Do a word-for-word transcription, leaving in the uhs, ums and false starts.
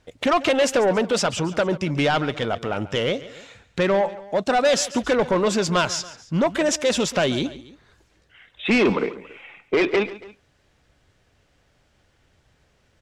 Creo que en este momento es absolutamente inviable que la plantee, pero otra vez, tú que lo conoces más, ¿no crees que eso está ahí? Sí, hombre. El, el...